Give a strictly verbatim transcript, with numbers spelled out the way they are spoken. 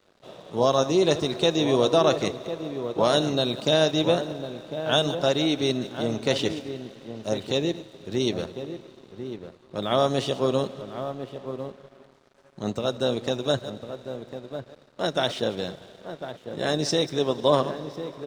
ورذيلة الكذب ودركه، وأن الكاذب عن قريب ينكشف. الكذب ريبة، والعوام ايش يقولون؟ من تغدى بكذبة ما تعشى بها، يعني سيكذب الظهر